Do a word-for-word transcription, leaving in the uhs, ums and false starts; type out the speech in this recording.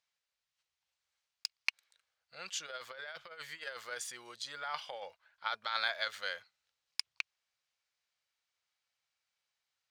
Ŋutsu evelia ƒe vi eve siwo dzi la xɔ agbalẽ eve.